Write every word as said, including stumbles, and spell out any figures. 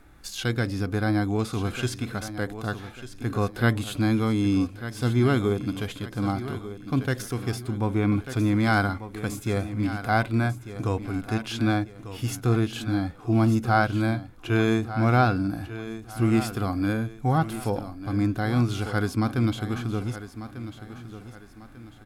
strzegać zabierania głosu we wszystkich aspektach tego tragicznego i zawiłego jednocześnie tematu. Kontekstów jest tu bowiem co niemiara. Kwestie militarne, geopolityczne, historyczne, humanitarne czy moralne. Z drugiej strony łatwo, pamiętając, że charyzmatem naszego środowiska